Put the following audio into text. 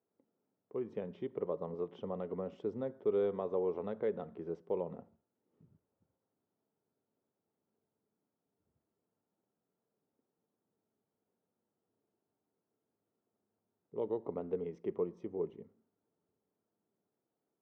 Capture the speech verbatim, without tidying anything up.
Policjanci prowadzą zatrzymanego mężczyznę, który ma założone kajdanki zespolone. Logo Komendy Miejskiej Policji w Łodzi.